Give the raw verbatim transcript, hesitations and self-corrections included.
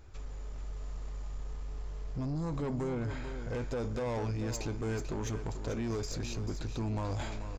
Много бы это дал, если бы это уже повторилось, если бы ты думала.